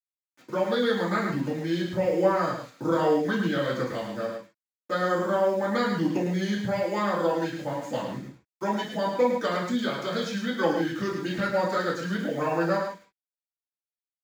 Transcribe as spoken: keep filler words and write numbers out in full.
เราไม่ได้มานั่งอยู่ตรงนี้เพราะว่าเราไม่มีอะไรจะทำครับแต่เรามานั่งอยู่ตรงนี้เพราะว่าเรามีความฝันเรามีความต้องการที่อยากจะให้ชีวิตเราดีขึ้นมีใครพอใจกับชีวิตของเราไหมครับ